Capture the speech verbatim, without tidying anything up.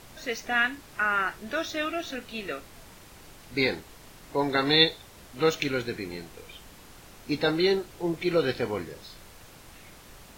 están a dos euros el kilo. Bien, póngame dos kilos de pimientos. Y también un kilo de cebollas.